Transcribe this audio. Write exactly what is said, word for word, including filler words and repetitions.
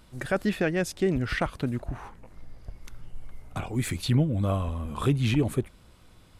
Gratiféria, est-ce qu'il y a une charte du coup ? Alors oui, effectivement, on a rédigé en fait